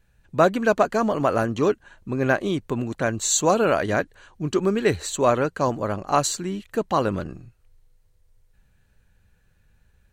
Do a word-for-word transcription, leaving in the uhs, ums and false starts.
Bagi mendapatkan maklumat lanjut mengenai pemungutan suara rakyat untuk memilih suara kaum orang asli ke Parlimen.